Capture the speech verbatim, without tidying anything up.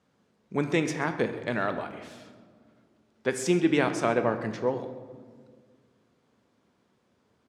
When things happen in our life that seem to be outside of our control.